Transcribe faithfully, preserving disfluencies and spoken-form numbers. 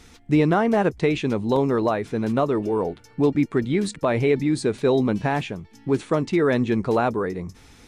The anime adaptation of Loner Life in Another World will be produced by Hayabusa Film and Passion, with Frontier Engine collaborating.